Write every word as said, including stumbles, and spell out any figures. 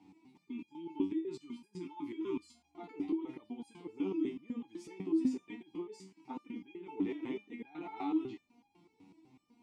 Com desde os dezenove anos, a cantora acabou se tornando, em mil novecentos e setenta e dois, a primeira mulher a integrar a ala de